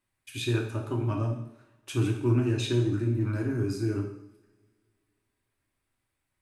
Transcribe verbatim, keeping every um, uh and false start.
Hiçbir şeye takılmadan çocukluğunu yaşayabildiğim günleri özlüyorum.